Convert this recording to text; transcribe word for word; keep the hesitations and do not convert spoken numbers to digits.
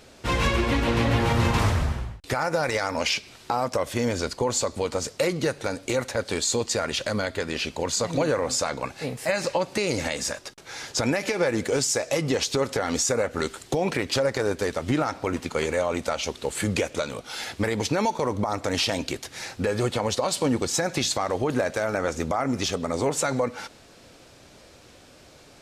Kádár János által fémjezett korszak volt az egyetlen érthető szociális emelkedési korszak Magyarországon. Ez a tényhelyzet. Szóval ne keverjük össze egyes történelmi szereplők konkrét cselekedeteit a világpolitikai realitásoktól függetlenül. Mert én most nem akarok bántani senkit, de hogyha most azt mondjuk, hogy Szent Istvánról hogy lehet elnevezni bármit is ebben az országban,